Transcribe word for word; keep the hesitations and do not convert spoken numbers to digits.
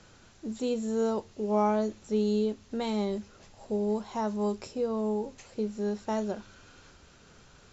These were the men who have killed his father.